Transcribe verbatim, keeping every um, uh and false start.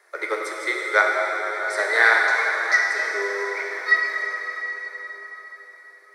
dikonsumsi juga rasanya